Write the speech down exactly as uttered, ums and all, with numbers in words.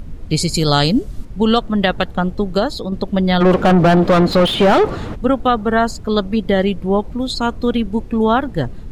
Di sisi lain, Bulog mendapatkan tugas untuk menyalurkan bantuan sosial berupa beras ke lebih dari dua puluh satu ribu keluarga